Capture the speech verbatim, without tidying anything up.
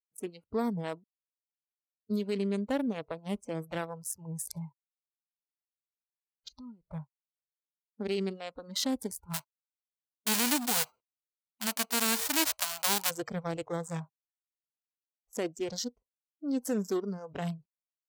в планы, не в элементарное понятие о здравом смысле. Что это? Временное помешательство? Или любовь, на которую слишком долго закрывали глаза? Содержит нецензурную брань.